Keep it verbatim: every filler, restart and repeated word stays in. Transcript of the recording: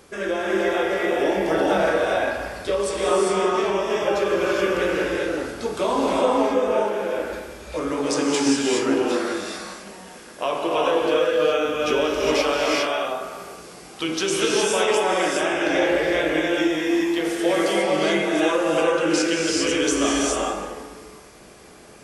तो गाँव और लोगों से झूठ बोल रहे हैं। आपको पता है जब जॉर्ज बुश आया तो जिस दिन वो पाकिस्तान में लैंड किया कि फौजी